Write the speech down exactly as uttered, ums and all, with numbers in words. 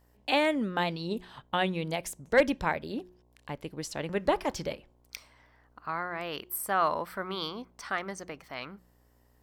and money on your next birthday party? I think we're starting with Becca today. All right. So for me, time is a big thing.